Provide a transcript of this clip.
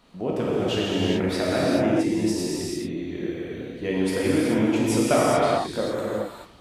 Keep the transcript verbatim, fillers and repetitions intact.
Вот и в отношении моей профессиональной деятельности, и я не устаю этому учиться там. Как